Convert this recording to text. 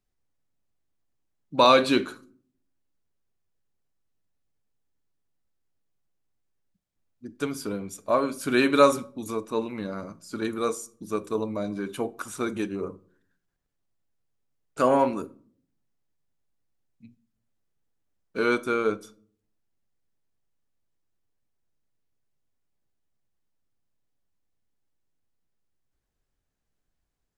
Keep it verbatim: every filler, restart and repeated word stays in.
Bağcık. Bitti mi süremiz? Abi süreyi biraz uzatalım ya. Süreyi biraz uzatalım bence. Çok kısa geliyor. Tamamdır. Evet, evet.